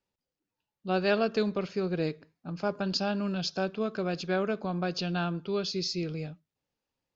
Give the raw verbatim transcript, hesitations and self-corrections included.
L'Adela té un perfil grec; em fa pensar en una estàtua que vaig veure quan vaig anar amb tu a Sicília.